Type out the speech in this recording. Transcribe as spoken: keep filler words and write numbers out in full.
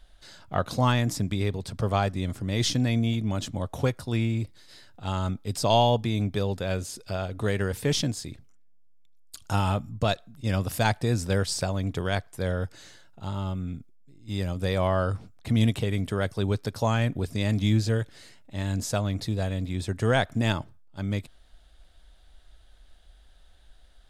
our clients and be able to provide the information they need much more quickly. Um, it's all being billed as uh, greater efficiency. Uh, but, you know, the fact is they're selling direct. They're, um, you know, they are communicating directly with the client, with the end user, and selling to that end user direct. Now, I'm making